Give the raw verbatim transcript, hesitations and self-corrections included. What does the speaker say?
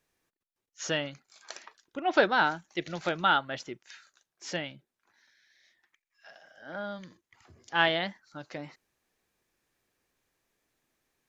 Sim. Porque não foi má. Tipo, não foi má, mas tipo. Sim. Hum, Ah, é? Ok.